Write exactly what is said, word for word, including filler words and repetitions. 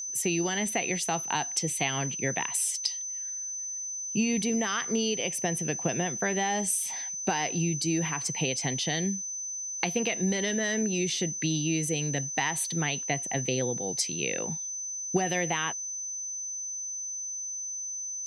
So you want to set yourself up to sound your best. You do not need expensive equipment for this, but you do have to pay attention. I think at minimum, you should be using the best mic that's available to you, whether that